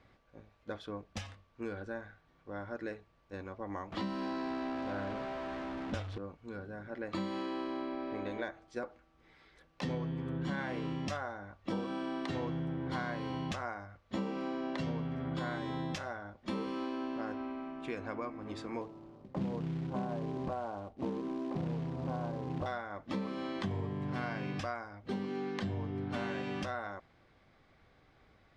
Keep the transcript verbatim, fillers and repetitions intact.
đập xuống, ngửa ra và hất lên để nó vào móng. Đấy. Đập xuống, ngửa ra, hất lên. Mình đánh lại dậm. Một, hai, ba, bốn. Một, hai, ba, bốn. Một, hai, ba, bốn. Và chuyển hợp âm vào nhịp số một. Một, hai, ba, bốn. Một, hai, ba, bốn. Một, hai, ba, bốn. Một, hai, ba.